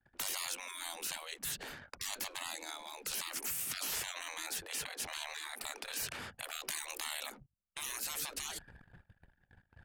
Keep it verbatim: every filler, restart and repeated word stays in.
Dat is mooi om zoiets uit te brengen, want er zijn veel meer mensen die zoiets meemaken. Dus ik wil het gaan delen. Ja, zo is het.